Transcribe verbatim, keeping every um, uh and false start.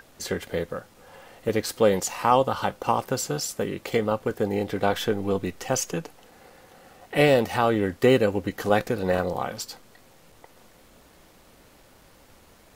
research paper. It explains how the hypothesis that you came up with in the introduction will be tested and how your data will be collected and analyzed.